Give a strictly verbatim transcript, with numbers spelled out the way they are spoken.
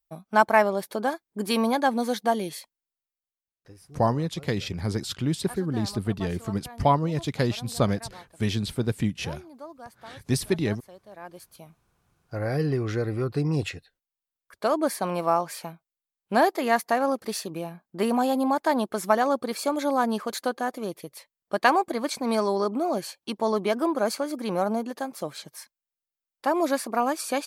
направилась туда, где меня давно заждались. Primary Education has exclusively released a video from its Primary Education Summit Visions for the Future. This video... Райли уже рвет и мечет. Кто бы сомневался. Но это я оставила при себе. Да и моя немота не позволяла при всем желании хоть что-то ответить. Потому привычно мило улыбнулась и полубегом бросилась в гримерную для танцовщиц. Там уже собралась вся